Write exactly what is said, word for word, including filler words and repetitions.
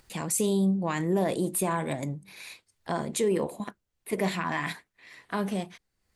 调薪玩乐一家人，呃，就有画这个好啦。OK。